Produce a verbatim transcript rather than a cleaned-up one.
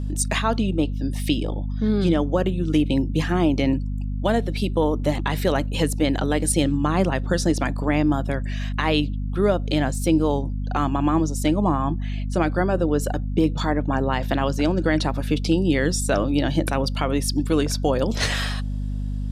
How do you make them feel? Mm. You know, what are you leaving behind? And one of the people that I feel like has been a legacy in my life personally is my grandmother. I grew up in a single, um, my mom was a single mom. So my grandmother was a big part of my life. And I was the only grandchild for fifteen years. So, you know, hence I was probably really spoiled.